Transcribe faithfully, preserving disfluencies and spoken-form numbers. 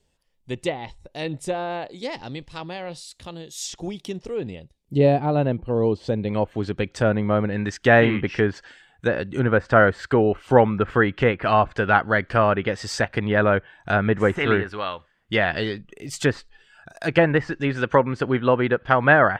the death. And, uh, yeah, I mean, Palmeiras kind of squeaking through in the end. Yeah, Alan Emperour's sending off was a big turning moment in this game Huge. because the Universitario score from the free kick after that red card. He gets his second yellow uh, midway Silly through. as well. Yeah, it, it's just, again, this these are the problems that we've lobbied at Palmeiras.